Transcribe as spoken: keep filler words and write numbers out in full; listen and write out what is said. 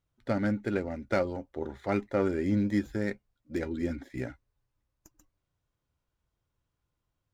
Justamente levantado por falta de índice de audiencia.